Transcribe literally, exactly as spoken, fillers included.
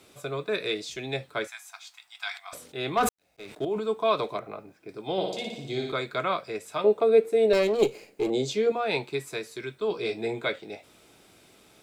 ますので、一緒にね、解説させていただきます。えー、まず、ゴールドカードからなんですけども、新規入会からさんかげつ以内ににじゅうまんえん決済すると年会費ね、